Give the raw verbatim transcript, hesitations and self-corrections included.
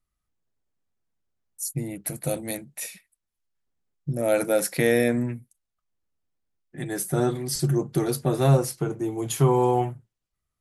Sí, totalmente. La verdad es que mm, en estas rupturas pasadas perdí mucho,